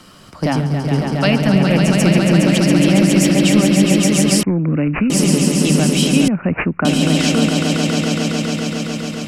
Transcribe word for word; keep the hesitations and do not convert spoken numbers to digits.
Поэтому родители вынуждены, я здесь хочу ответить заслугу родителей, и вообще я хочу как большой